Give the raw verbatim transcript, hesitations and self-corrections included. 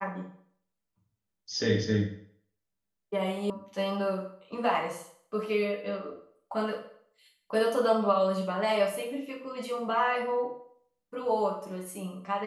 sabe? Sei, sei. E aí eu tô indo em várias, porque eu quando quando eu tô dando aula de balé, eu sempre fico de um bairro para o outro, assim, cada